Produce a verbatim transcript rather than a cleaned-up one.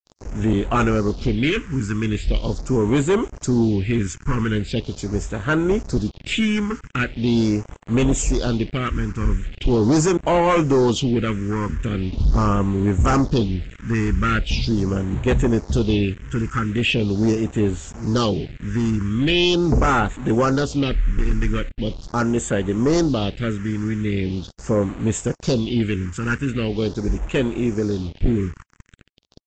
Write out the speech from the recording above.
the Honorable Premier, who is the Minister of Tourism, to his Permanent Secretary, Mister Hanley, to the team at the Ministry and Department of Tourism, all those who would have worked on um, revamping the Bath Stream and getting it to the to the condition where it is now. The main bath, the one that's not in the gut but on the side, the main bath has been renamed from Mister Ken Evelyn. So that is now going to be the Ken Evelyn Pool.